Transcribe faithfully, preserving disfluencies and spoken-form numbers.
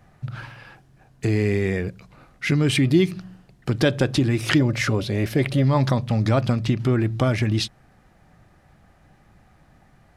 Et je me suis dit, peut-être a-t-il écrit autre chose. Et effectivement, quand on gratte un petit peu les pages de l'histoire,